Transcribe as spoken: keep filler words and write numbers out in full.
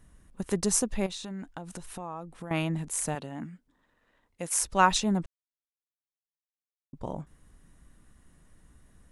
With the dissipation of the fog, rain had set in. It's splashing a bubble.